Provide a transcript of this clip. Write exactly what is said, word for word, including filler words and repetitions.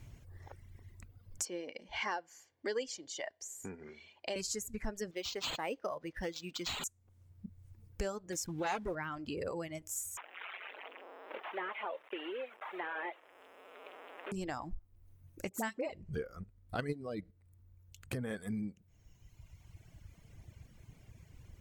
to have relationships. Mm-hmm. And it just becomes a vicious cycle because you just build this web around you, and it's it's not healthy. It's not, you know, it's not good. Yeah. I mean, like, can it, and